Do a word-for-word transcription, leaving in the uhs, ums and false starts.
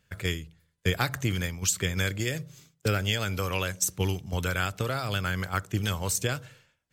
takej tej aktívnej mužskej energie, teda nie len do role spolumoderátora, ale najmä aktívneho hostia.